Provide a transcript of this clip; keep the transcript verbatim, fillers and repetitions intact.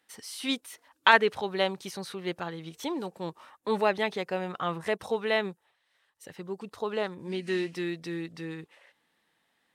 suite à des problèmes qui sont soulevés par les victimes. Donc, on, on voit bien qu'il y a quand même un vrai problème. Ça fait beaucoup de problèmes, mais de, de, de, de,